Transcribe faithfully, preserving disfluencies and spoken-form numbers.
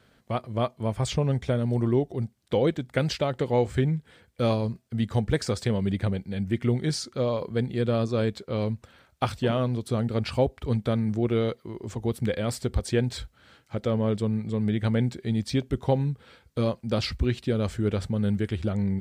War, war, war fast schon ein kleiner Monolog und deutet ganz stark darauf hin, äh, wie komplex das Thema Medikamentenentwicklung ist, äh, wenn ihr da seit äh, acht Jahren sozusagen dran schraubt und dann wurde äh, vor kurzem der erste Patient, hat da mal so ein, so ein Medikament injiziert bekommen. Äh, das spricht ja dafür, dass man einen wirklich langen